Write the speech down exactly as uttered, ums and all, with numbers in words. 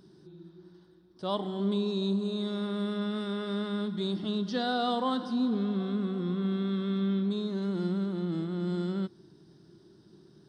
ترميهم بحجارة من